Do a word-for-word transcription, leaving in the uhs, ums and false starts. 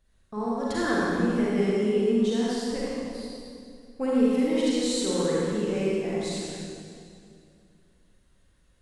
All the time he had been eating just pickles. When he finished his story, he ate extra.